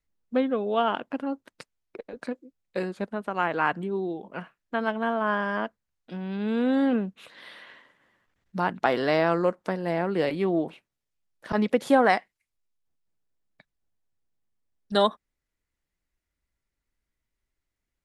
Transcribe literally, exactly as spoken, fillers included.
ไม่รู้อ่ะก็น่าก็เออก็น่าจะหลายล้านอยู่อ่ะน่ารักน่ารักอืมบ้านไปแล้วรถไปแล้วเหลืออยู่คราวนี้ไปเที่ยวแหละเนอะ